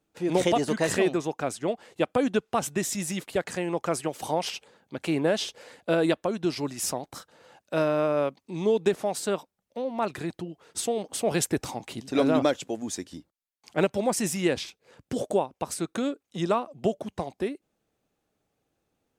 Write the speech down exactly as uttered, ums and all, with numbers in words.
n'ont pas pu créer des occasions. Il n'y a pas eu de passe décisive qui a créé une occasion franche. Il n'y a pas eu de jolis centres. Euh, nos défenseurs ont malgré tout sont, sont restés tranquilles. C'est l'homme du match pour vous, c'est qui? Alors pour moi, c'est Ziyech. Pourquoi? Parce qu'il a beaucoup tenté.